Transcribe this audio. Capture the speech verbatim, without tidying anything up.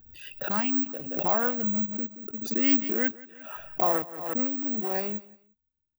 kinds of parliamentary procedures are a proven way